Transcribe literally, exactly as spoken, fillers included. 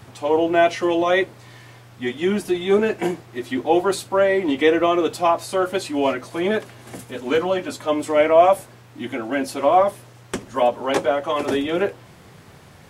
total natural light. You use the unit. If you overspray and you get it onto the top surface, you want to clean it. It literally just comes right off. You can rinse it off, drop it right back onto the unit.